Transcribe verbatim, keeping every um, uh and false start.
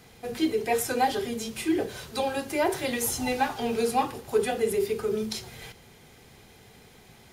Rempli des personnages ridicules dont le théâtre et le cinéma ont besoin pour produire des effets comiques.